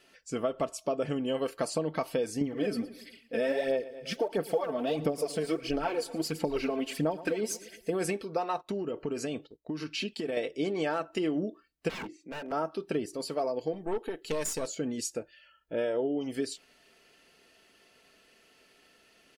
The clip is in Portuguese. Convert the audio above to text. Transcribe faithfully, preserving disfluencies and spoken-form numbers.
Você vai participar da reunião, vai ficar só no cafezinho mesmo? É, de qualquer forma, né? Então as ações ordinárias, como você falou, geralmente final três, tem o exemplo da Natura, por exemplo, cujo ticker é N A T U três, né? Nato três. Então você vai lá no home broker, quer ser acionista é, ou investidor